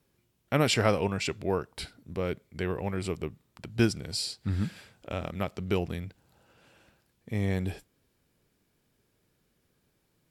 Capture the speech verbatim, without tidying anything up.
I'm not sure how the ownership worked, but they were owners of the, the business, mm-hmm. um, not the building. And